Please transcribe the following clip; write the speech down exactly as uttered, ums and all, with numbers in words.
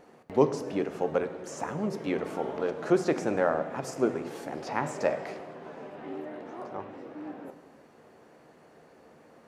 It looks beautiful, but it sounds beautiful. The acoustics in there are absolutely fantastic.